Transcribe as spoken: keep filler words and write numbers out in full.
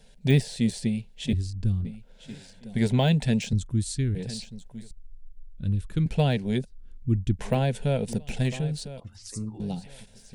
This, you see, she has done, because my intentions grew serious, and if complied with, would deprive her of the pleasures of a single life.